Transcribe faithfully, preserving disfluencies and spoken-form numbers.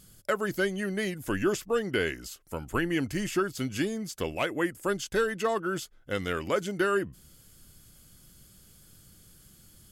Everything you need for your spring days, from premium t-shirts and jeans to lightweight French terry joggers and their legendary